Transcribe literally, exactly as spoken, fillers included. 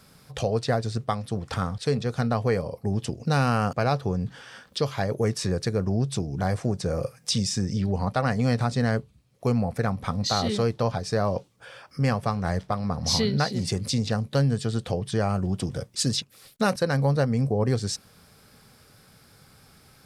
头家就是帮助他，所以你就看到会有炉主，那白拉屯就还维持了这个炉主来负责祭祀义务。当然因为他现在规模非常庞大，所以都还是要庙方来帮忙嘛。那以前进香真的就是头家炉主的事情。那真南宫在民国六十